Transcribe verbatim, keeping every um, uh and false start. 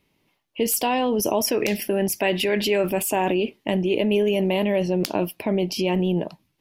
His style was also influenced by Giorgio Vasari and the Emilian mannerism of Parmigianino.